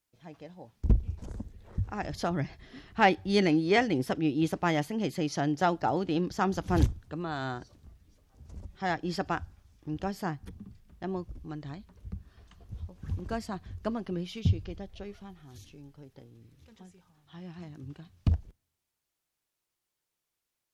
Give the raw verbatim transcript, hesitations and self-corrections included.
係幾號？啊 ，sorry， 係二零二一年十月二十八日星期四上晝九點三十分。咁啊，係啊，二十八。唔該晒，有冇問題？好，唔該晒。咁啊，秘書處記得追翻下轉佢哋。係啊係啊，唔該。